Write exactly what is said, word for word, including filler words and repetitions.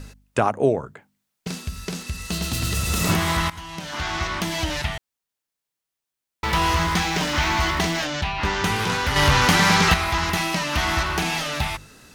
dot org.